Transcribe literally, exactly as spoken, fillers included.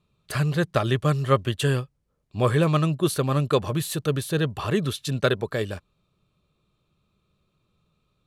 ପାକିସ୍ତାନରେ ତାଲିବାନର ବିଜୟ ମହିଳାମାନଙ୍କୁ ସେମାନଙ୍କ ଭବିଷ୍ୟତ ବିଷୟରେ ଭାରି ଦୁଶ୍ଚିନ୍ତାରେ ପକାଇଲା।